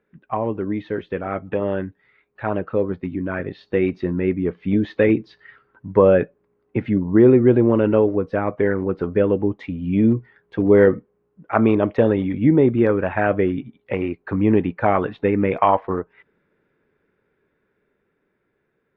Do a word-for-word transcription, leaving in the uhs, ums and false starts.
all of the research that I've done kind of covers the United States and maybe a few states. But if you really, really want to know what's out there and what's available to you, to where, I mean, I'm telling you, you may be able to have a, a community college. They may offer